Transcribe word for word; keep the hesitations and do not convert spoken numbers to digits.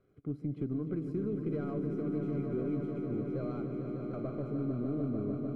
Tipo, sentido, não preciso criar algo extremamente gigante, tipo, sei lá, acabar com a fome do mundo,